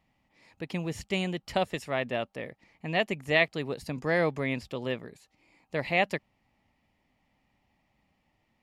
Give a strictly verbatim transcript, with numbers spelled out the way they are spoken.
but can withstand the toughest rides out there. And that's exactly what Sombrero Brands delivers. Their hats are